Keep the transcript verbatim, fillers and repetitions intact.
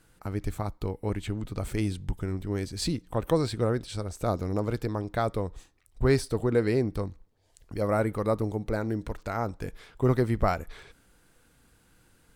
avete fatto o ricevuto da Facebook nell'ultimo mese? Sì, qualcosa sicuramente ci sarà stato, non avrete mancato questo, quell'evento, vi avrà ricordato un compleanno importante, quello che vi pare.